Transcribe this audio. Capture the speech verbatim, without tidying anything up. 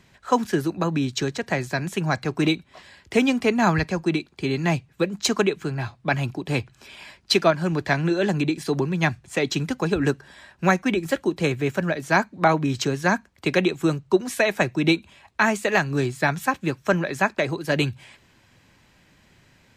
không sử dụng bao bì chứa chất thải rắn sinh hoạt theo quy định. Thế nhưng thế nào là theo quy định thì đến nay vẫn chưa có địa phương nào ban hành cụ thể. Chỉ còn hơn một tháng nữa là Nghị định số bốn mươi lăm sẽ chính thức có hiệu lực. Ngoài quy định rất cụ thể về phân loại rác, bao bì chứa rác, thì các địa phương cũng sẽ phải quy định ai sẽ là người giám sát việc phân loại rác tại hộ gia đình,